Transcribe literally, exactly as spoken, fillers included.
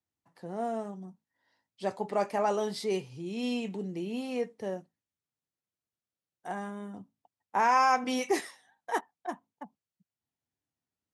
cama, já comprou aquela lingerie bonita. Ah. Ah, amiga.